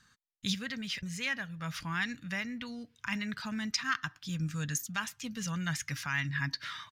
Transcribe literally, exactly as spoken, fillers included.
Ich würde mich sehr darüber freuen, wenn du einen Kommentar abgeben würdest, was dir besonders gefallen hat